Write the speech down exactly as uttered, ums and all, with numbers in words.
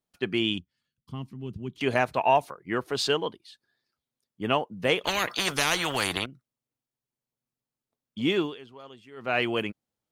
to be comfortable with what you have to offer, your facilities. You know, they aren't evaluating you as well as you're evaluating